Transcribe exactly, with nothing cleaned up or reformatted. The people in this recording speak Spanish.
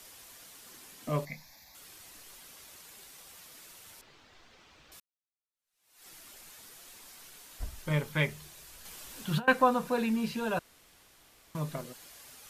Ok. Perfecto. ¿Tú sabes cuándo fue el inicio de la... No, tarde.